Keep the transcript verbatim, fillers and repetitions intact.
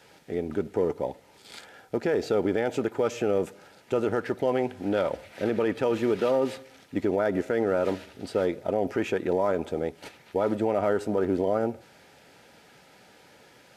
Again, good protocol. Okay, so we've answered the question of, does it hurt your plumbing? No. Anybody tells you it does, you can wag your finger at them and say, I don't appreciate you lying to me. Why would you want to hire somebody who's lying?